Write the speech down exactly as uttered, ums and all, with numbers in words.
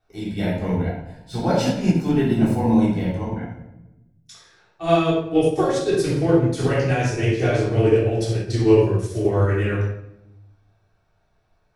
A P I program. So what should be included in a formal A P I program? Uh, well, first, it's important to recognize that A P Is are really the ultimate do-over for an inter